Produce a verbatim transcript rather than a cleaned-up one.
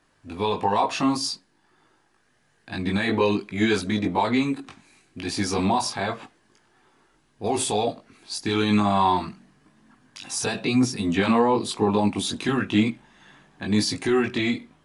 Developer options, and enable U S B debugging. This is a must-have. Also, still in uh, settings in general, scroll down to security, and in security